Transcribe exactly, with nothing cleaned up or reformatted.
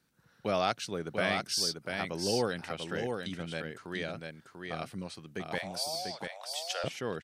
Well, actually, the well, banks, actually, the banks have a lower interest, a lower rate, interest even rate, than Korea, even than Korea, uh, for most of the big uh, banks. Of the big banks. Sure.